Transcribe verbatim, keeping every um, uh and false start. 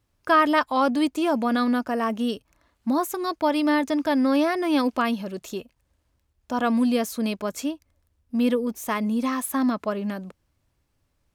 कारलाई अद्वितीय बनाउनका लागि मसँग परिमार्जनका नयाँ नयाँ उपायहरू थिए, तर मूल्य सुनेपछि मेरो उत्साह निराशामा परिणत भयो।